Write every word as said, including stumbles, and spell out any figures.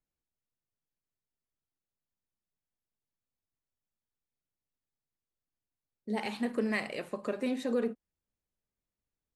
لا احنا كنا فكرتني بشجرة.